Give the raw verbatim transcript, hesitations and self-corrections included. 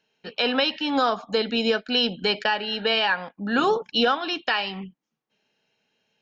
el making of del videoclip de Caribbean Blue y Only Time.